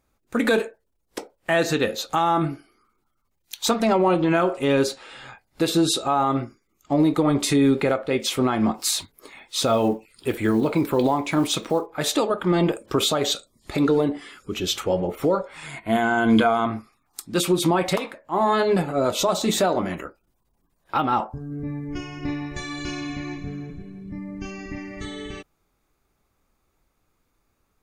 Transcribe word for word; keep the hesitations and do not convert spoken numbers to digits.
pretty good as it is. Um, something I wanted to note is this is um, only going to get updates for nine months. So if you're looking for long-term support, I still recommend Precise Pangolin, which is twelve oh four. And um, this was my take on uh, Saucy Salamander. I'm out.